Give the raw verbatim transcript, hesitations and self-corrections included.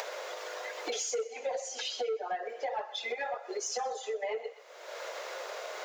Il s'est diversifié dans la littérature, les sciences humaines